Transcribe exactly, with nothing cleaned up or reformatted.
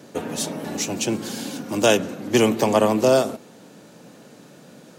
Ошон үчүн мындай бир өңүттөн караганда